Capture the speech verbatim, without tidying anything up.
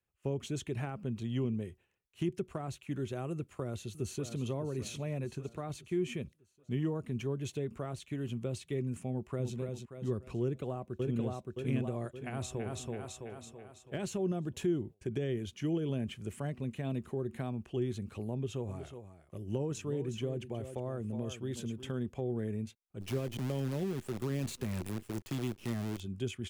Folks, this could happen to you and me. Keep the prosecutors out of the press as the system is already slanted to the prosecution. New York and Georgia state prosecutors investigating the former president. You are political opportunists and are assholes. Asshole number two today is Julie Lynch of the Franklin County Court of Common Pleas in Columbus, Ohio. The lowest rated judge by far in the most recent attorney poll ratings. A judge known only for grandstanding for the T V cameras and disrespect